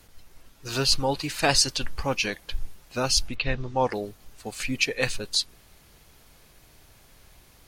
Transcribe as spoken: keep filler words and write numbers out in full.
This multi-faceted project thus became a model for future efforts.